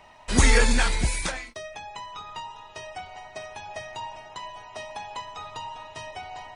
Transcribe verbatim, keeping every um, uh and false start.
We are not the same.